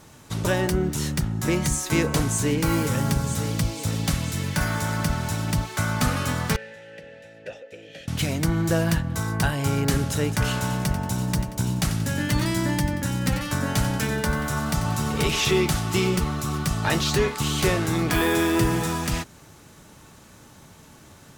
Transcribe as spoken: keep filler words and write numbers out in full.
Brennt, bis wir uns sehen. Doch ich kenn da einen Trick. Ich schick dir ein Stückchen Glück.